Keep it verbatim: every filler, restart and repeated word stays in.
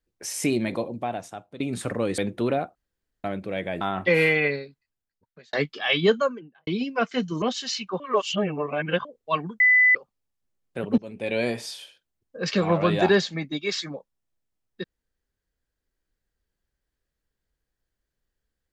Si me comparas a Prince Royce Aventura, la aventura de calle. Ah. Eh, pues ahí, ahí yo también, ahí me hace duda. No sé si cojo los Sonic o Remrejo o al grupo. El grupo entero es. Es que el grupo entero es mitiquísimo.